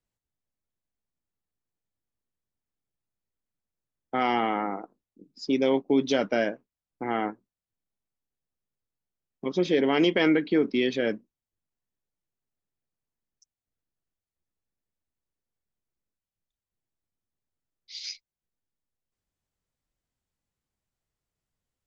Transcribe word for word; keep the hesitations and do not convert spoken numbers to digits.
हाँ, सीधा वो कूद जाता है। हाँ, उसने शेरवानी पहन रखी होती है शायद।